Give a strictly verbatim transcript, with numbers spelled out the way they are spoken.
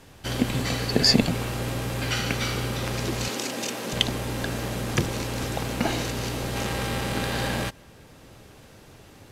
Assim,